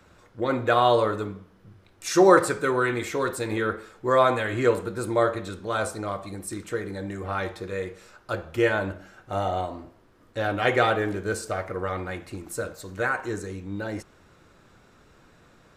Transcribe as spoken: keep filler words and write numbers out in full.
one dollar. The shorts, if there were any shorts in here, were on their heels, but this market just blasting off. You can see trading a new high today again. Um, and I got into this stock at around nineteen cents. So that is a nice